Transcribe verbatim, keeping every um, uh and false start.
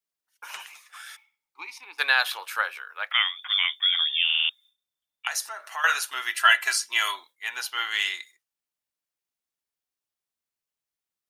Gleason is a national treasure. Like, I spent part of this movie trying, because, you know, in this movie,